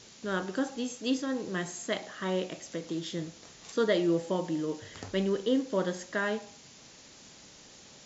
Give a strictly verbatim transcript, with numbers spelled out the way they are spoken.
No, because this this one must set high expectation so that you will fall below when you aim for the sky